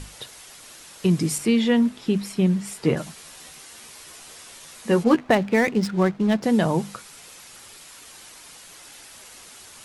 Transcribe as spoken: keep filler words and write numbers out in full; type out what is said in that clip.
Indecision keeps him still. The woodpecker is working at an oak.